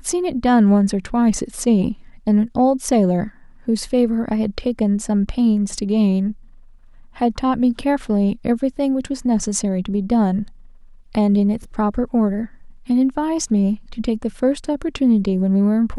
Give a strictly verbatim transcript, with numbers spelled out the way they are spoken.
I'd seen it done once or twice at sea, and an old sailor, whose favor I had taken some pains to gain, had taught me carefully everything which was necessary to be done, and in its proper order, and advised me to take the first opportunity when we were in port